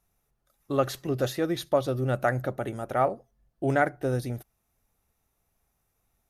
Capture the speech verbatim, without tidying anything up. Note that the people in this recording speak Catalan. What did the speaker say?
L'explotació disposa d'una tanca perimetral, un arc de desinfecció